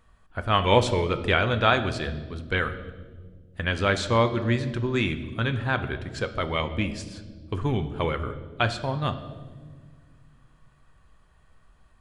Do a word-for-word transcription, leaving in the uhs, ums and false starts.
I found also that the island I was in was barren, and as I saw good reason to believe, uninhabited except by wild beasts, of whom, however, I saw none.